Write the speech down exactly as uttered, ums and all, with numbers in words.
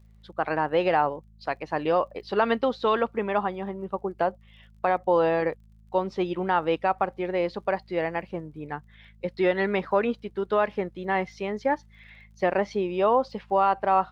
su carrera de grado, o sea que salió, solamente usó los primeros años en mi facultad para poder conseguir una beca a partir de eso para estudiar en Argentina. Estudió en el mejor instituto de Argentina de ciencias, se recibió, se fue a trabajar